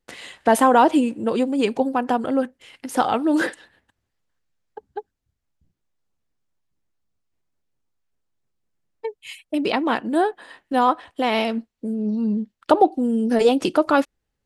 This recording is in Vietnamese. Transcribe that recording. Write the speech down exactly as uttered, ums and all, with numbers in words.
Và sau đó thì nội dung cái gì em cũng không quan tâm nữa luôn, em sợ lắm luôn. Em bị ám ảnh á. Đó là ừm, có một thời gian chị có coi